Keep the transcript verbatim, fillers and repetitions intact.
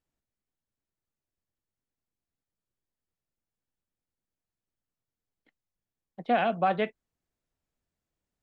আচ্ছা, বাজেট